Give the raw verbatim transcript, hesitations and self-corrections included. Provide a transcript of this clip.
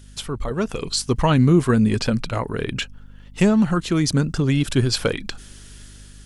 As for Pirithous, the prime mover in the attempted outrage, him Hercules meant to leave to his fate.